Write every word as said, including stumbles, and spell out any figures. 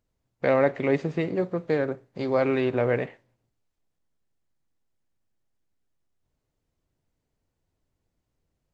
Pero ahora que lo hice así, yo creo que igual y la veré.